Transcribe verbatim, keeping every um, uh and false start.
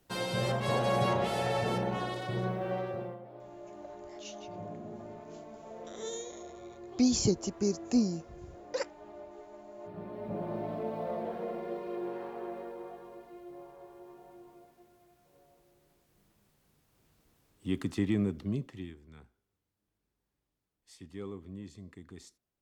Бейся теперь ты. Екатерина Дмитриевна сидела в низенькой гостиной.